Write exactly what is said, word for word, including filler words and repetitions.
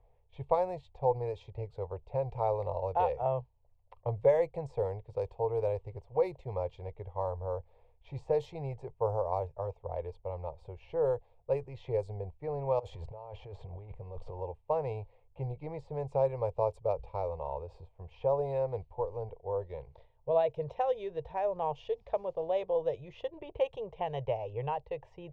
She finally told me that she takes over ten Tylenol a day. Uh-oh. I'm very concerned because I told her that I think it's way too much and it could harm her. She says she needs it for her arthritis, but I'm not so sure. Lately, she hasn't been feeling well. She's nauseous and weak and looks a little funny. Can you give me some insight into my thoughts about Tylenol? This is from Shelly M. in Portland, Oregon. Well, I can tell you the Tylenol should come with a label that you shouldn't be taking ten a day. You're not to exceed